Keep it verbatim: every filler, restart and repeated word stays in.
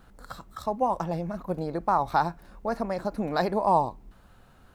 เขาเขาบอกอะไรมากกว่านี้หรือเปล่าคะว่าทำไมเขาถึงไล่เราออก